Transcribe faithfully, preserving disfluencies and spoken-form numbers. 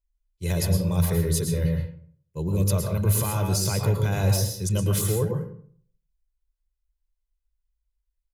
He has one of my favorites in there. But we're going to talk. Number five is Psycho Pass. Is number four.